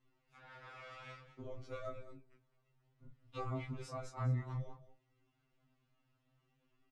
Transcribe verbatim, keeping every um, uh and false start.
Und ähm, dann habe ich mir das alles angeguckt.